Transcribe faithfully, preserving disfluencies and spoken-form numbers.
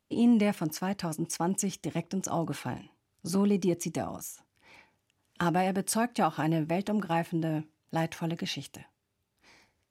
Ihnen der von zweitausendzwanzig direkt ins Auge fallen. So lediert sieht er aus. Aber er bezeugt ja auch eine weltumgreifende, leidvolle Geschichte.